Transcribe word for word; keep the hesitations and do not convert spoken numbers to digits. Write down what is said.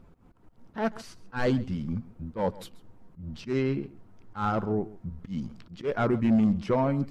tax I D dot J R B. J R B means Joint